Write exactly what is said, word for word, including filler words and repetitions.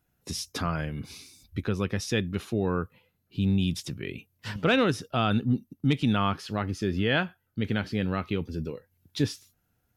this time because, like I said before, he needs to be. Mm-hmm. But I noticed uh, Mickey knocks. Rocky says, "Yeah." Mickey knocks again. Rocky opens the door. Just